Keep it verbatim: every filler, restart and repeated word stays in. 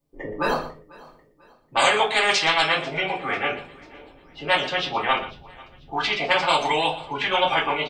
마을 목회를 지향하는 국민목교회는 지난 이천십오 년 도시재생사업으로 도시농업 활동이